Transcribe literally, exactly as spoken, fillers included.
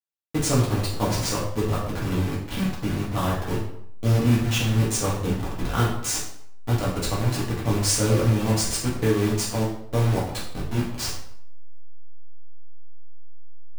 In some point it pops itself without becoming completely viable, or even showing itself in popping acts, and at the times it becomes so and lasts for periods of somewhat weeks.